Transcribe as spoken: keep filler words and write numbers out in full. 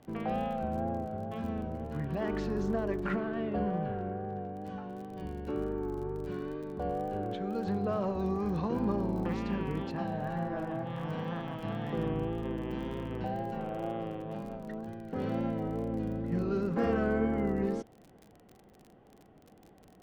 Relax is not a crime. To lose in love almost every time.